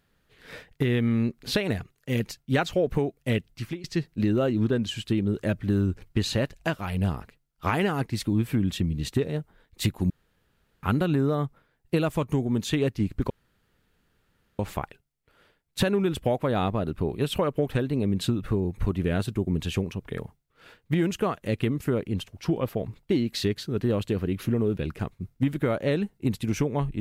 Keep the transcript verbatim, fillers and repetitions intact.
Øhm, sagen er, at jeg tror på, at de fleste ledere i uddannelsessystemet er blevet besat af regneark. Regneark, de skal udfylde til ministerier, til kommuner, andre ledere, eller for at dokumentere, at de ikke begår fejl. Tag nu Niels Brock, hvor jeg arbejdede på. Jeg tror, jeg brugte halvdelen af min tid på, på diverse dokumentationsopgaver. Vi ønsker at gennemføre en strukturreform. Det er ikke sexet, og det er også derfor, det ikke fylder noget i valgkampen. Vi vil gøre alle institutioner